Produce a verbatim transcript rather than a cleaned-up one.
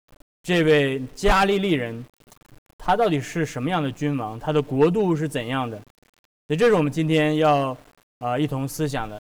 这位加利利人，他到底是什么样的君王？他的国度是怎样的？所以这是我们今天要啊、呃、一同思想的。